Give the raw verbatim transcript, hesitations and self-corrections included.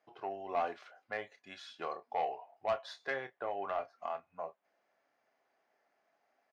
through life, make this your goal. Watch the donut and not